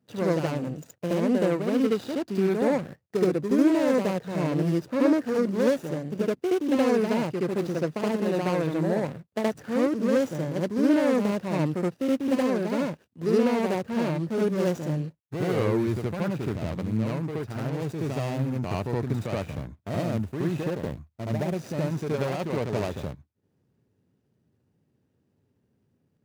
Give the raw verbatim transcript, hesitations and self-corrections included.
Terrell Diamonds, and they're ready to ship to your door. Go to Blue Nile dot com and use promo code LISTEN to get fifty dollars off your purchase of five hundred dollars or more. That's code LISTEN at Blue Nile dot com for fifty dollars off. Blue Nile dot com, code LISTEN. Burrow is the furniture company known for timeless design and thoughtful construction, and free shipping, and that extends to their outdoor collection.